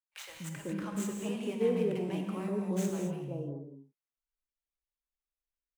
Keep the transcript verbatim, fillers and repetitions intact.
Can become severely anemic and may grow more slowly.